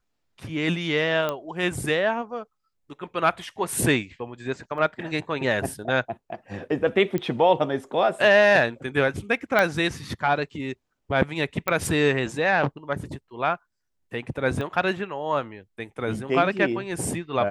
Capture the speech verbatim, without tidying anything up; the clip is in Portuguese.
que ele é o reserva do campeonato escocês, vamos dizer assim, campeonato que ninguém conhece, né? Ainda tem futebol lá na Escócia? É, entendeu? A gente não tem que trazer esses caras que vai vir aqui para ser reserva, que não vai ser titular. Tem que trazer um cara de nome, tem que trazer Entendi. um cara que é conhecido lá